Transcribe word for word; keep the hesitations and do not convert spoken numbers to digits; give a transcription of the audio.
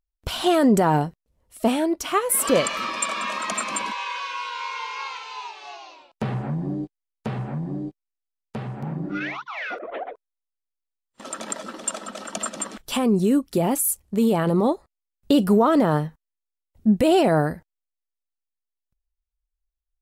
Panda. Fantastic! Can you guess the animal? Iguana. Bear.